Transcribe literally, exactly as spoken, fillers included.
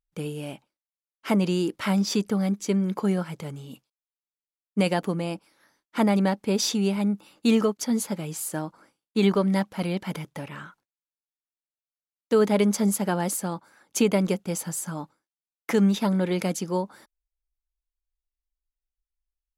때에 하늘이 반시 동안쯤 고요하더니 내가 봄에 하나님 앞에 시위한 일곱 천사가 있어 일곱 나팔을 받았더라. 또 다른 천사가 와서 제단 곁에 서서 금 향로를 가지고